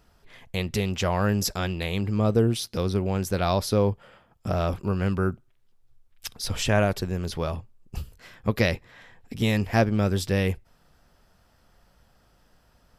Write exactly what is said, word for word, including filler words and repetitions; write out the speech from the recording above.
And Din Djarin's unnamed mothers, those are ones that I also uh, remembered. So shout out to them as well. Okay, again, happy Mother's Day.